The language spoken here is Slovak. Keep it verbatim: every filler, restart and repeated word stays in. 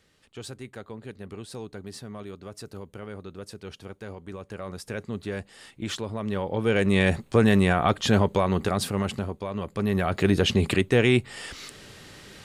Čo sa týka konkrétne Bruselu, tak my sme mali od dvadsiateho prvého do dvadsiateho štvrtého bilaterálne stretnutie. Išlo hlavne o overenie plnenia akčného plánu, transformačného plánu a plnenia akreditačných kritérií.